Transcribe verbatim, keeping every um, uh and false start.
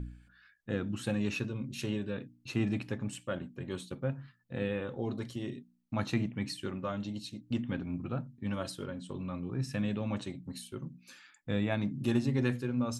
E, bu sene yaşadığım şehirde, şehirdeki takım Süper Lig'de Göztepe. E, oradaki maça gitmek istiyorum. Daha önce hiç gitmedim burada. Üniversite öğrencisi olduğumdan dolayı. Seneye de o maça gitmek istiyorum. E, yani gelecek hedeflerim de aslında